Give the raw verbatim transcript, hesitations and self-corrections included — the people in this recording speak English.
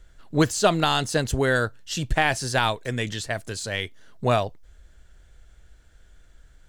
with some nonsense where she passes out and they just have to say, well,